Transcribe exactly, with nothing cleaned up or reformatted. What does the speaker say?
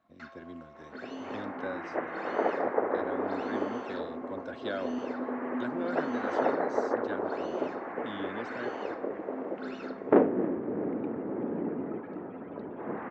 en términos de ventas, era un ritmo que contagiaba. Las nuevas generaciones ya no tanto. Y en esta época